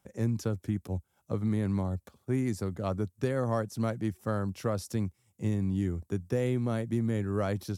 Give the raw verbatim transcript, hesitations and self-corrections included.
into people of Myanmar. Please, oh God, that their hearts might be firm, trusting in you, that they might be made righteous